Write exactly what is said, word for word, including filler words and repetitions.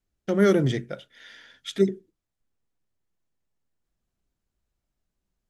yaşamayı öğrenecekler. İşte